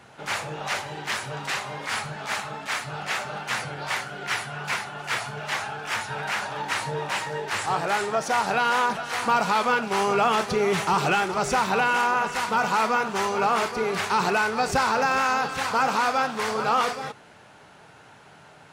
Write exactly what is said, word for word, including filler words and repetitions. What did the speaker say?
اهلا وسهلا مرحبا مولاتي، اهلا وسهلا مرحبا مولاتي، اهلا وسهلا مرحبا مولاتي.